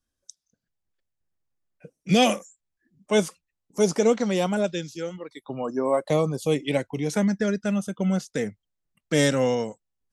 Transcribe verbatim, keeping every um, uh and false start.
No, pues pues creo que me llama la atención porque como yo acá donde soy mira, curiosamente ahorita no sé cómo esté, pero